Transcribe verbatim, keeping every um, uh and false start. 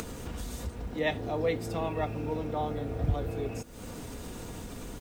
yeah, a week's time we're up in Wollongong, and, and hopefully it's